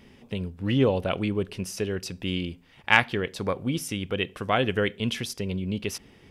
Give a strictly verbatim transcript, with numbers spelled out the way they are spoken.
something real that we would consider to be accurate to what we see, but it provided a very interesting and unique